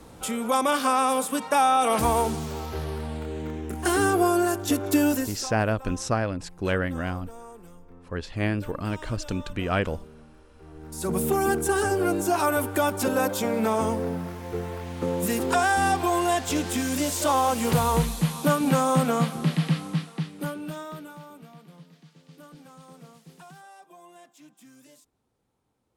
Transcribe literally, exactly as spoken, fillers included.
You are my house without a home. I won't let you do this. He sat up in silence, glaring round, for his hands were unaccustomed to be idle. So before our time runs out, I've got to let you know that I won't let you do this on your own. No, no, no. No, no, no, no, no, no, no, no. I won't let you do this.